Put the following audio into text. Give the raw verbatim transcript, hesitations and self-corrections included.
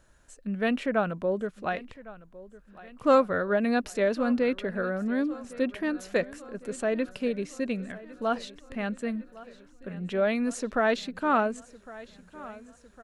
and ventured on a bolder flight. Clover, running upstairs one day to her own room, stood transfixed at the sight of Katy sitting there, flushed, panting, but enjoying the surprise she caused.